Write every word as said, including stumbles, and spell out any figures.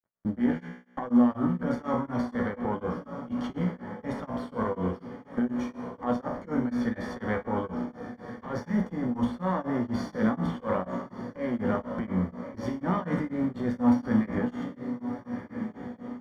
bir. Allah'ın gazabına sebep olur. iki. Hesap sorulur. üç. Azap görmesine sebep olur. Hazreti Musa aleyhisselam sorar. Ey Rabbim, zina edenin cezası nedir?